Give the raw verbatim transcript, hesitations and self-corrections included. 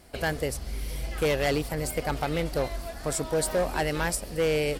importantes que realizan este campamento, por supuesto, además de,